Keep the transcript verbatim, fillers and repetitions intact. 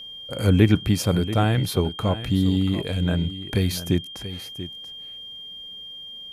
a little piece at a time, so copy and then paste it